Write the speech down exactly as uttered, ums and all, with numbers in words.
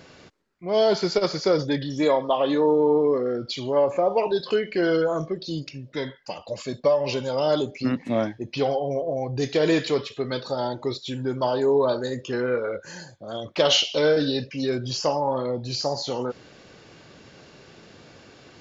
Ouais, c'est ça, c'est ça, se déguiser en Mario, euh, tu vois, enfin avoir des trucs euh, un peu qui, qui- que- enfin, qu'on fait pas en général, et puis, Mm, ouais. et puis en, en- en décalé, tu vois, tu peux mettre un costume de Mario avec euh, un cache-œil et puis euh, du sang, euh, du sang sur le,